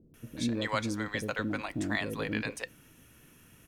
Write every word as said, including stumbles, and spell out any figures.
And you watch his movies that have been like translated into